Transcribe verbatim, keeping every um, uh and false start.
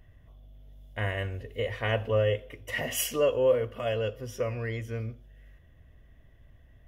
and it had like Tesla autopilot for some reason.